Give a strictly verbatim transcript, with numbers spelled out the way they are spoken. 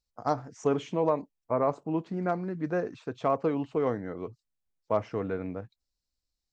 Ah, sarışın olan Aras Bulut İynemli, bir de işte Çağatay Ulusoy oynuyordu başrollerinde.